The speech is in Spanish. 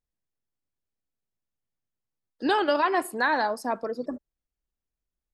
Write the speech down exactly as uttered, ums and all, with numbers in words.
No, no ganas nada, o sea, por eso te...